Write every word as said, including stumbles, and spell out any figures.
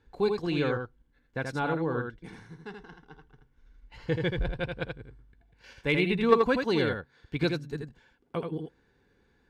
quicklier. That's, That's not, not a word. word. They need to do it quicklier because uh,